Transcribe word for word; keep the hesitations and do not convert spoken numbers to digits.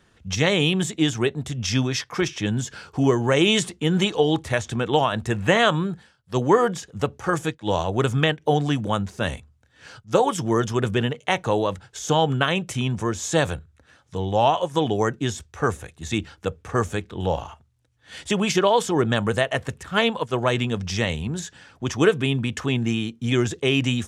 James is written to Jewish Christians who were raised in the Old Testament law, and to them, the words "the perfect law" would have meant only one thing. Those words would have been an echo of Psalm nineteen, verse seven. The law of the Lord is perfect. You see, the perfect law. See, we should also remember that at the time of the writing of James, which would have been between the years A D